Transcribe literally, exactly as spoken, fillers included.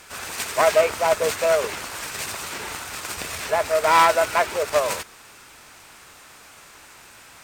Padecateu, Zatorada Cachorro.